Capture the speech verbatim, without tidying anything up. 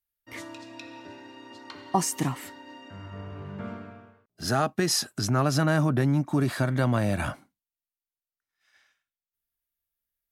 Ostrov. Zápis z nalezeného deníku Richarda Mayera.